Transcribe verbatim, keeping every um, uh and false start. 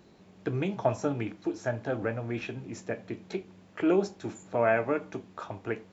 The main concern with food centre renovation is that they take close to forever to complete.